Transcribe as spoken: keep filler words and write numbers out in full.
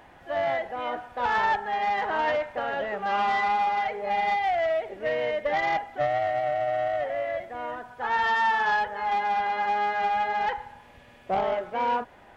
Dostane hajkaž moje židepci dostane. To za